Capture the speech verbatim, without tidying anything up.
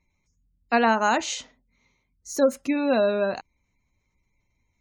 à l'arrache. Sauf que... Euh,